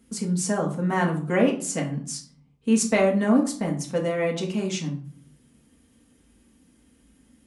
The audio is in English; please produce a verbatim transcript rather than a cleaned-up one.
himself a man of great sense, he spared no expense for their education.